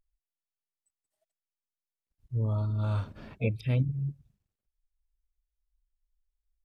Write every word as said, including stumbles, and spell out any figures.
Wow, em thấy